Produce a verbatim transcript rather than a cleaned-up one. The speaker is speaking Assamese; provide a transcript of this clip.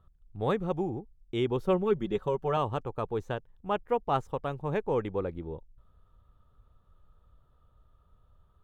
মই ভাবোঁ এই বছৰ মই বিদেশৰ পৰা অহা টকা-পইচাত মাত্ৰ পাঁচ শতাংশহে কৰ দিব লাগিব।